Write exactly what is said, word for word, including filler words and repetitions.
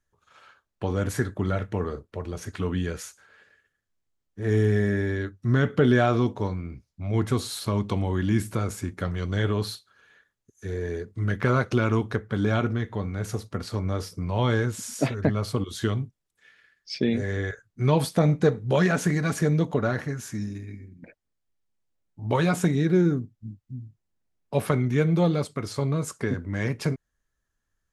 poder circular por, por las ciclovías. Eh, me he peleado con muchos automovilistas y camioneros. Eh, me queda claro que pelearme con esas personas no es la solución. Sí. Eh, no obstante, voy a seguir haciendo corajes y voy a seguir eh, ofendiendo a las personas que me echen